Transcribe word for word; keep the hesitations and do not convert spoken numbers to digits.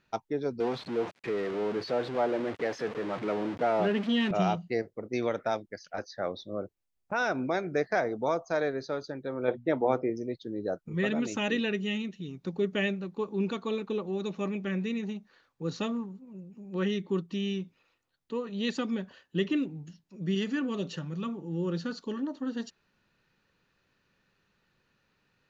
आपके जो दोस्त लोग थे वो रिसर्च वाले में कैसे थे, मतलब उनका लड़कियां अ, थी। आपके प्रति बर्ताव कैसा? अच्छा, उसमें और- हाँ, मैंने देखा है कि बहुत सारे रिसर्च सेंटर में लड़कियां बहुत इजीली चुनी जाती हैं, मेरे पता में नहीं सारी क्यों। लड़कियां ही थी, तो कोई पहन तो कोई उनका कलर कलर वो तो फॉर्मल पहनती ही नहीं थी। वो सब वही कुर्ती, तो ये सब में। लेकिन बिहेवियर बहुत अच्छा, मतलब वो रिसर्च स्कॉलर ना थोड़े से